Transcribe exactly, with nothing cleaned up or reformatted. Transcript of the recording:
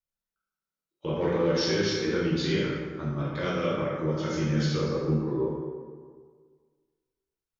La porta d'accés és a migdia, emmarcada per quatre finestres de punt rodó.